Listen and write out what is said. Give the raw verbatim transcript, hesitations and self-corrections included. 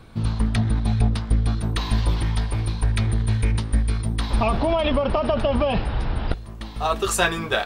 Acum Libertatea T V. Artık senin de.